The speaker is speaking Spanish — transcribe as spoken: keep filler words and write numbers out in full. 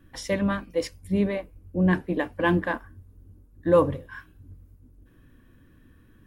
Selma describe una Vilafranca lóbrega.